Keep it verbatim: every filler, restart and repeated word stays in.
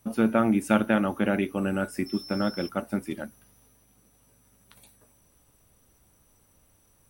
batzuetan gizartean aukerarik onenak zituztenak elkartzen ziren.